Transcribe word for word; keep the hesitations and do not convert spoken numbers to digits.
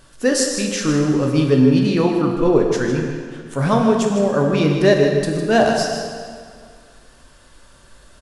This be true of even mediocre poetry, for how much more are we indebted to the best?